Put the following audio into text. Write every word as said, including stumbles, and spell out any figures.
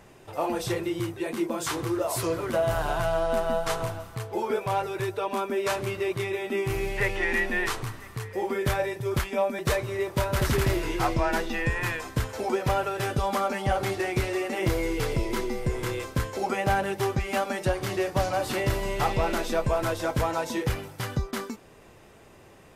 àwọn ṣe ni ibi an ki ban solula solula ube malore toma me yami de gerene de gerene ube nare to bi o me jagire panache apanache ube malore toma me yami de gerene ube nare to bi o me jagire panache apanache apanache apanache